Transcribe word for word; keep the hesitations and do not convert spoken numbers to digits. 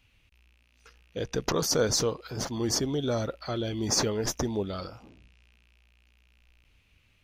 Este proceso es muy similar a la emisión estimulada.